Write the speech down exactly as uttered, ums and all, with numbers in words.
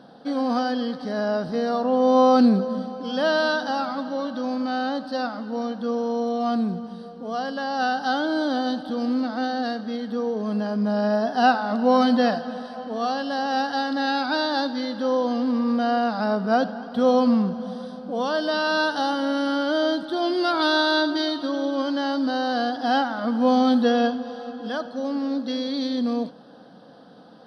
أيها الكافرون لا أعبد ما تعبدون ولا أنتم عابدون ما أعبد ولا أنا عابد ما عبدتم ولا أنتم عابدون ما أعبد لكم دينكم